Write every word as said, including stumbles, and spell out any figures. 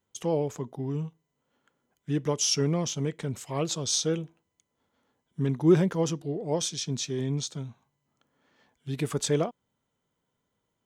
står over for Gud. Vi er blot syndere, som ikke kan frelse os selv, men Gud han kan også bruge os i sin tjeneste. Vi kan fortælle